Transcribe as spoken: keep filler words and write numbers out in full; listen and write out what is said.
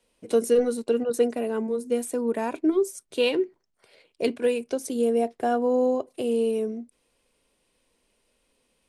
Entonces nosotros nos encargamos de asegurarnos que el proyecto se lleve a cabo em,